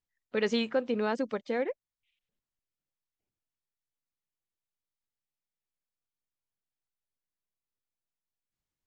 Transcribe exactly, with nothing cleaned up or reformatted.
Pero sí, continúa súper chévere.